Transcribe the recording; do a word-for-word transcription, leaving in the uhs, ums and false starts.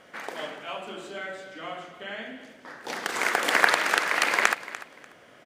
On alto sax, Josh Kang.